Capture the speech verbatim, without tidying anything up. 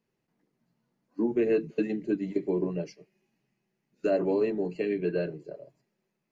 رو بهت دادیم تو دیگه پررو نشو. ضربههای محکمی به در میزند.